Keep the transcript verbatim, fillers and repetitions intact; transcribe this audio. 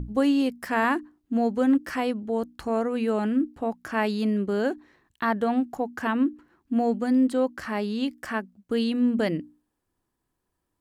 बैयिखा मबोनखायबथर यन फखायिनबो आदं खखाम मबोनजखायिखाखबैमबोन।